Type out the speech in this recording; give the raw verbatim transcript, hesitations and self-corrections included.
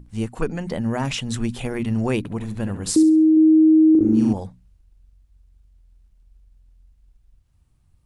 The equipment and rations we carried in weight would have been a res- mule.